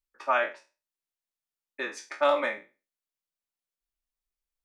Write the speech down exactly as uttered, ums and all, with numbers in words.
tight. It's coming.